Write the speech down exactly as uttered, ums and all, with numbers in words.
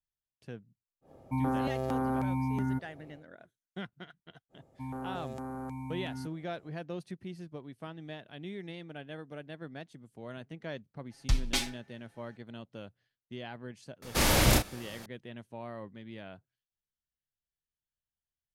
to do that. Yeah, I told you, folks, he is a diamond in the rough. um, but yeah, so we got we had those two pieces, but we finally met. I knew your name, but I never, but I'd never met you before, and I think I'd probably seen you in the arena at the N F R, giving out the the average set, like, for the aggregate at the N F R, or maybe a